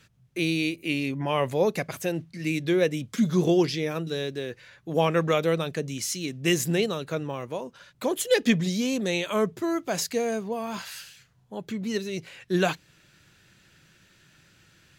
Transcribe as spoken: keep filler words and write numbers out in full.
et, et Marvel, qui appartiennent les deux à des plus gros géants de, de Warner Brothers dans le cas de D C et Disney dans le cas de Marvel, continuent à publier, mais un peu parce que wow, on publie... Le